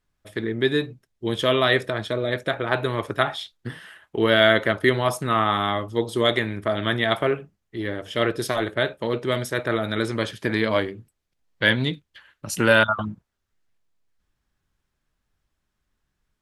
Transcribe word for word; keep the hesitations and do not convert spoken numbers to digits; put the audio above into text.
في الامبيدد، وان شاء الله هيفتح، ان شاء الله هيفتح لحد ما فتحش. وكان في مصنع فولكس واجن في المانيا قفل في شهر تسعة اللي فات، فقلت بقى من ساعتها لا انا لازم بقى شفت الاي اي. فاهمني؟ اصل